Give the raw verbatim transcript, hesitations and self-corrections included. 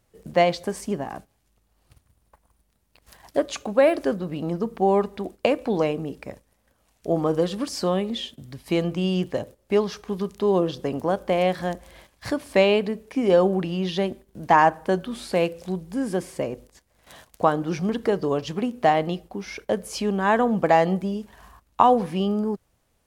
desta cidade. A descoberta do vinho do Porto é polémica. Uma das versões, defendida pelos produtores da Inglaterra, refere que a origem data do século dezassete, quando os mercadores britânicos adicionaram brandy ao vinho